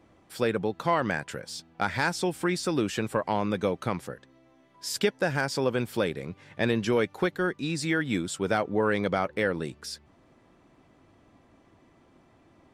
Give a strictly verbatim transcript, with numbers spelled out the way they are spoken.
Inflatable car mattress, a hassle-free solution for on-the-go comfort. Skip the hassle of inflating and enjoy quicker, easier use without worrying about air leaks.